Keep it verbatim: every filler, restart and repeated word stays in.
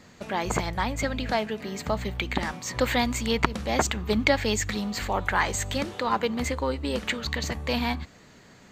Price है nine seventy five rupees for fifty grams. तो friends ये थे best winter face creams for dry skin. तो आप इनमें से कोई भी एक चूज़ कर सकते हैं।